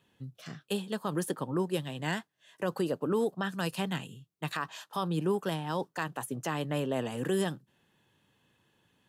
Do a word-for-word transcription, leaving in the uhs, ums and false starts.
เอ๊ะแล้วความรู้สึกของลูกยังไงนะเราคุยกับลูกมากน้อยแค่ไหนนะคะพอมีลูกแล้วการตัดสินใจในหลายๆเรื่อง